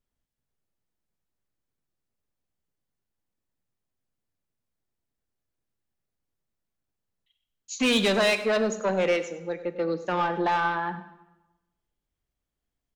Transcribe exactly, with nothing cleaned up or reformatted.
Sí, yo sabía que ibas a escoger eso, porque te gusta más la...